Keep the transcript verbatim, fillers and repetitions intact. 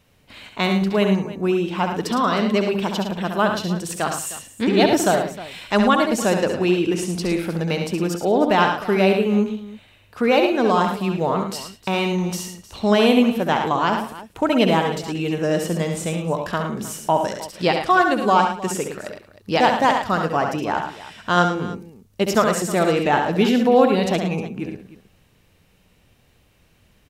And when we have the time, then we catch up and have lunch and discuss mm. the episode. And one episode that we listened to from the Mentee was all about creating creating the life you want and planning for that life, putting it out into the universe and then seeing what comes of it. Yeah. Kind of like The Secret. Yeah. That, that kind of idea. Um, it's not necessarily about a vision board, you know, taking... You know,